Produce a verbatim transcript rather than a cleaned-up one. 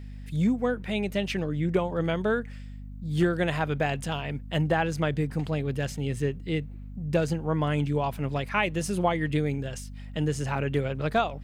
If you weren't paying attention or you don't remember, you're going to have a bad time. And that is my big complaint with Destiny, is it, it doesn't remind you often of like, hi, this is why you're doing this, and this is how to do it. Like, oh,